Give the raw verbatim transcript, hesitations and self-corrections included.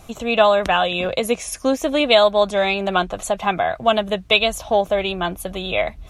three dollars value is exclusively available during the month of September, one of the biggest Whole thirty months of the year.